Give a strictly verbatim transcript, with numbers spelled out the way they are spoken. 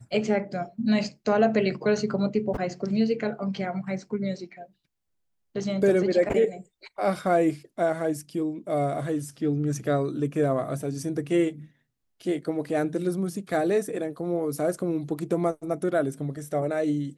Exacto, no es toda la película así como tipo High School Musical, aunque amo High School Musical. Lo siento, Pero soy mira chica que Disney. a High, a High School, a High School Musical le quedaba. O sea, yo siento que, que como que antes los musicales eran como, ¿sabes? Como un poquito más naturales, como que estaban ahí